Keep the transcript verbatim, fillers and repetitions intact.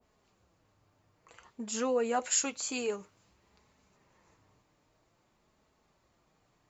джой я пошутил